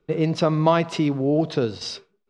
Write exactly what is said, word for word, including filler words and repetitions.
into mighty waters.